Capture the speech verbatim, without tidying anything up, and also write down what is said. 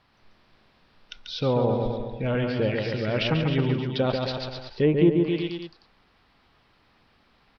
So here is the X version. You just take it